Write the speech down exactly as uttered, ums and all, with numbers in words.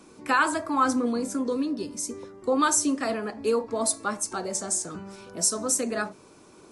Casa com as Mamães Sandominguense. Como assim, Kairana, eu posso participar dessa ação? É só você gravar